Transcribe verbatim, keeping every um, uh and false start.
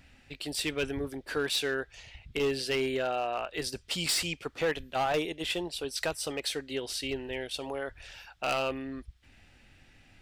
You can see by the moving cursor is a uh, is the P C Prepare to Die edition, so it's got some extra D L C in there somewhere. Um,